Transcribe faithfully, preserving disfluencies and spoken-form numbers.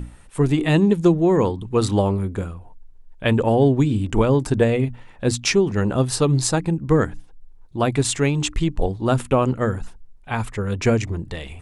For the end of the world was long ago, and all we dwell today as children of some second birth, like a strange people left on earth after a judgment day.